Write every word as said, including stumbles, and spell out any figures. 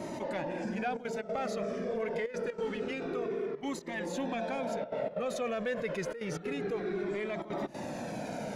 Y damos ese paso porque este movimiento busca el suma causa, no solamente que esté inscrito en la Constitución.